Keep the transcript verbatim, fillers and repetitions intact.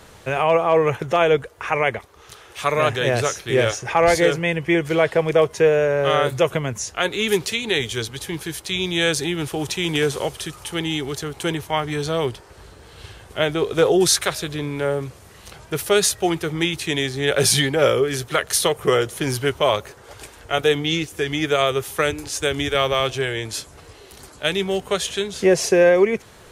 And our, our dialogue, Harraga. Harraga, uh, yes, exactly. Yes, yeah. Harraga so, is meaning people like come without uh, uh, documents. And even teenagers between fifteen years, even fourteen years, up to twenty, whatever, twenty-five years old. And they're, they're all scattered in. Um, the first point of meeting is, as you know, is Blackstock Road, Finsbury Park, and they meet. They meet other friends. They meet other Algerians. Any more questions? Yes. Uh, will you